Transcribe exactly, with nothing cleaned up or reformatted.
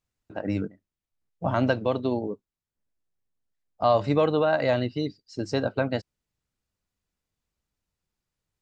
تقريبا يعني. وعندك برضو اه في برضو بقى يعني في سلسله افلام كانت